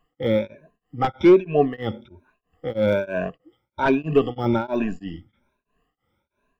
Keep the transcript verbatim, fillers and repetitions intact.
é, naquele momento, é, ainda numa análise